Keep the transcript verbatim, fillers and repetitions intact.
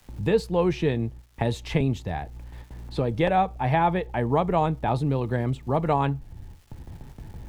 This lotion has changed that. So I get up, I have it, I rub it on, one thousand milligrams, rub it on.